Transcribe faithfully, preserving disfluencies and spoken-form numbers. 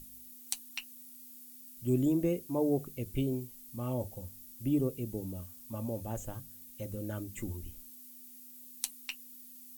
Jolimbe mawuok e piny maoko biro e boma ma Mombasa e dho nam chumbi.